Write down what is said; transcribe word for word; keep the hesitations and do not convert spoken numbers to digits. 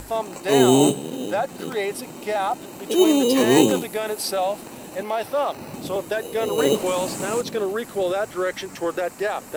thumb down, that creates a gap between the tang of the gun itself and my thumb. So if that gun recoils, now it's going to recoil that direction toward that gap.